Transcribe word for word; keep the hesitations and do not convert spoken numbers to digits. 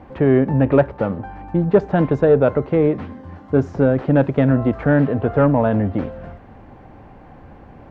to neglect them. You just tend to say that, okay, this uh, kinetic energy turned into thermal energy.